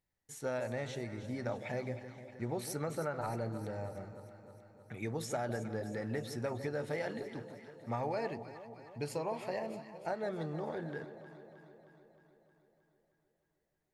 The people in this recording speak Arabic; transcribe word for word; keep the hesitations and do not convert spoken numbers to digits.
لسه ناشئ جديد او حاجه، يبص مثلا على ال يبص على ال- ال- اللبس ده وكده فيقلده. ما هو وارد. بصراحه يعني انا من نوع ال-